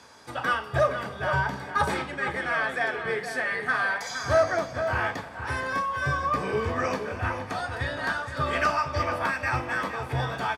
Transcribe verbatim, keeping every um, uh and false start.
The unknown light. I see you making eyes at a big Shanghai. Who broke the light? Who broke the light? You know I'm gonna find out now before the night.